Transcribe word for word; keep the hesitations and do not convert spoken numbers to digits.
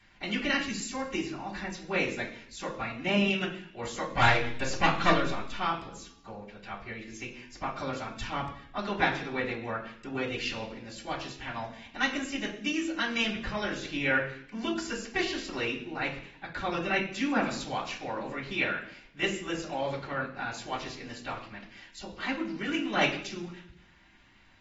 And you can actually sort these in all kinds of ways, like sort by name or sort by the spot colors on top. Let's go to the top here. You can see spot colors on top. I'll go back to the way they were, the way they show up in the swatches panel. And I can see that these unnamed colors here look suspiciously like a color that I do have a swatch for over here. This lists all the current uh, swatches in this document. So I would really like to